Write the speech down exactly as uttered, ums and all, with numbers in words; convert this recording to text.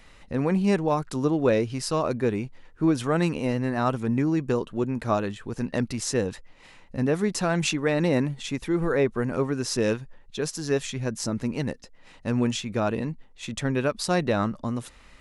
And when he had walked a little way he saw a goody, who was running in and out of a newly built wooden cottage with an empty sieve, and every time she ran in she threw her apron over the sieve, just as if she had something in it, and when she got in she turned it upside down on the floor.